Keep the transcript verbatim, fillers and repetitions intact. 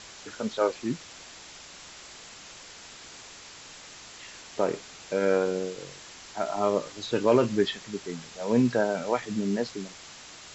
خمسة وعشرين. طيب أه هفسرها لك بشكل تاني. لو انت واحد من الناس اللي